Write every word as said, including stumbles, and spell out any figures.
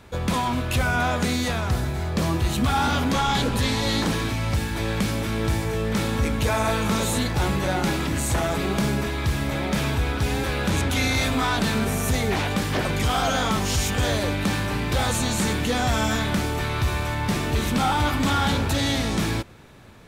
Und Kaviar und ich mach mein Ding, egal was die anderen sagen. Ich geh meinen Weg, ob gerade auch schräg, das ist egal. Ich mach mein Ding.